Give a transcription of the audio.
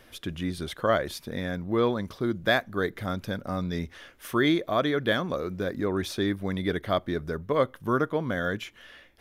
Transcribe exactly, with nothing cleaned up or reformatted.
to Jesus Christ. And we'll include that great content on the free audio download that you'll receive when you get a copy of their book, Vertical Marriage.